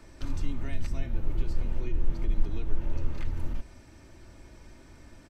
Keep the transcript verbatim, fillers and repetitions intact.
seventeen Grand Slam that we just completed is getting delivered today.